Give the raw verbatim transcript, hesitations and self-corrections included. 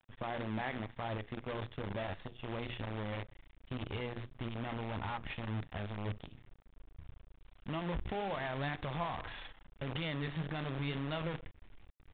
and magnified if he goes to a bad situation where he is the number one option as a rookie. Number four, Atlanta Hawks. Again, this is going to be another